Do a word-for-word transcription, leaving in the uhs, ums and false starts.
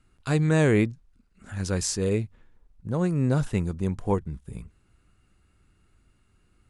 I married, as I say, knowing nothing of the important thing.